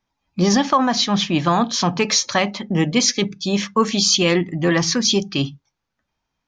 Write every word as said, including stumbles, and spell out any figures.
Les informations suivantes sont extraites de descriptifs officiels de la société.